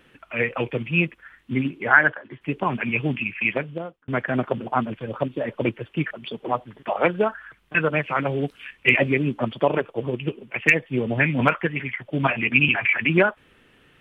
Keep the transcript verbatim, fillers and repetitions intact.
أو تمهيد لإعادة الاستيطان اليهودي في غزة كما كان قبل عام ألفين وخمسة، أي قبل تفكيك المستوطنات من قطاع غزة. هذا ما يسعى له اليمين، المتطرف، وهو جزء أساسي ومهم ومركزي في الحكومة اليمينية الحالية.